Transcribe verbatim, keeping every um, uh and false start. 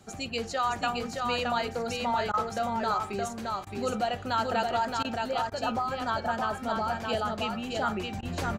के चार टाउन्स में माइक्रो स्मॉल लॉकडाउन नाफिज गुलबर्ग नागरा कराची लियाकताबाद नागरा नाज़िमाबाद के इलाके भी शामिल।